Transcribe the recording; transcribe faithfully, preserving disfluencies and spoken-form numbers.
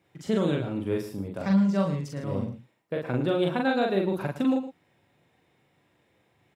일체론을 강조했습니다. 당정 일체론. 네. 그러니까 당정이 하나가 되고 같은 목